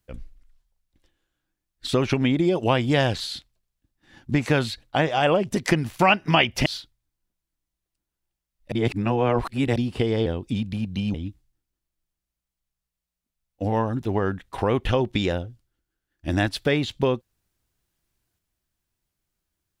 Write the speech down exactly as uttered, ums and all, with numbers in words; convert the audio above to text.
Social media? Why, yes. Because I, I like to confront my tenants. Or the word Crotopia, and that's Facebook.